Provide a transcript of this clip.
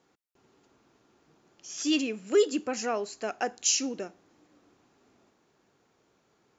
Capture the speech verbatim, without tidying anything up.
сири выйди пожалуйста от чуда